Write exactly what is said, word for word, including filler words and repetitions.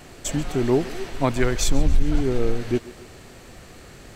Ensuite l'eau en direction du, euh, des